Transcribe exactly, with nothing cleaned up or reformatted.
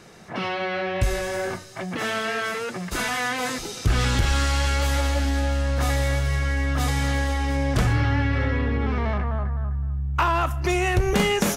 I've been